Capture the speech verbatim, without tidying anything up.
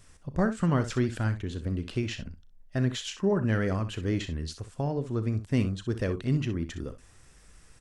Apart from our three factors of indication, an extraordinary observation is the fall of living things without injury to them.